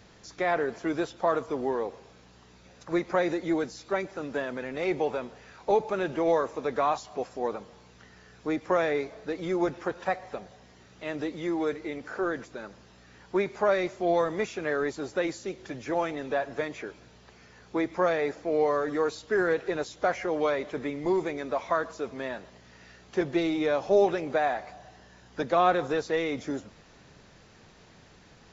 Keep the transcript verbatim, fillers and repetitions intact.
scattered through this part of the world. We pray that you would strengthen them and enable them, open a door for the gospel for them. We pray that you would protect them and that you would encourage them. We pray for missionaries as they seek to join in that venture. We pray for your Spirit in a special way to be moving in the hearts of men, to be uh, holding back the God of this age who's